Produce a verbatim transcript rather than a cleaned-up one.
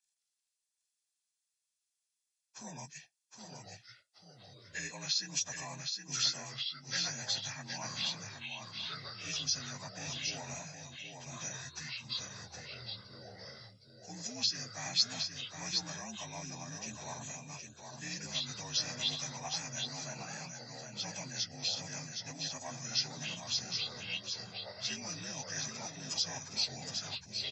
Ei ole sinustakaan missään Venäjäksi tähän maailmaan. Ihmisen, joka pian kuolee, tuntee kun vuosien päästä loistamme rankalla ajalla parveella, viihdytämme toisiamme lukemalla hänen novella ja satamies-busseja ja muita vanhoja suomalaisia. Silloin Leo kertoo, kuinka saapui Suomessa.